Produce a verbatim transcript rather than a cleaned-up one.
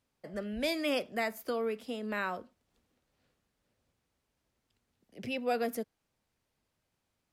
The minute that story came out, people are going to